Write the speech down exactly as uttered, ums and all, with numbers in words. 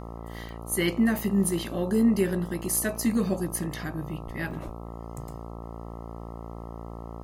Seltener finden sich Orgeln, deren Registerzüge horizontal bewegt werden.